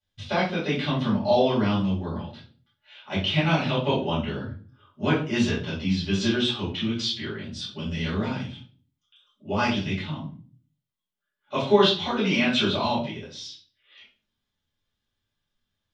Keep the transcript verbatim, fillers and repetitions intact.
The fact that they come from all around the world. I cannot help but wonder, what is it that these visitors hope to experience when they arrive? Why do they come? Of course, part of the answer is obvious.